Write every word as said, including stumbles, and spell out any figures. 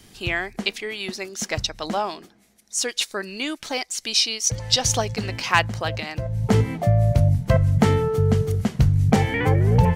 here if you're using SketchUp alone. Search for new plant species just like in the C A D plugin.